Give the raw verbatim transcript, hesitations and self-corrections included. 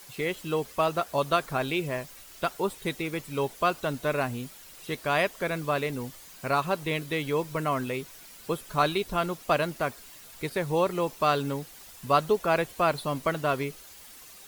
ਵਿਸ਼ੇਸ਼ ਲੋਕਪਾਲ ਦਾ ਅਹੁਦਾ ਖਾਲੀ ਹੈ ਤਾਂ ਉਸ ਸਥਿਤੀ ਵਿੱਚ ਲੋਕਪਾਲ ਤੰਤਰ ਰਾਹੀਂ ਸ਼ਿਕਾਇਤ ਕਰਨ ਵਾਲੇ ਨੂੰ ਰਾਹਤ ਦੇਣ ਦੇ ਯੋਗ ਬਣਾਉਣ ਲਈ ਉਸ ਖਾਲੀ ਥਾਂ ਨੂੰ ਭਰਨ ਤੱਕ ਕਿਸੇ ਹੋਰ ਲੋਕਪਾਲ ਨੂੰ ਵਾਧੂ ਕਾਰਜਭਾਰ ਸੌਂਪਣ ਦਾ ਵੀ